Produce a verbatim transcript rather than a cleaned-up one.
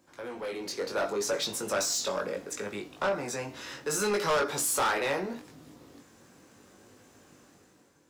I've been waiting to get to that blue section since I started. It's going to be amazing. This is in the color Poseidon.